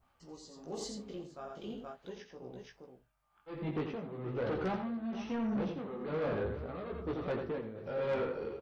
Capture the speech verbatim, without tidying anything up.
восемь восемь три два три точка ру. Это ни о чем. Только мы начнем разговаривать. Она просто хотела.